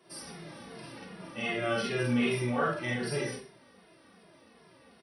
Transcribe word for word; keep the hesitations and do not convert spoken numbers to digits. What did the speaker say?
And uh, she does amazing work, and her taste.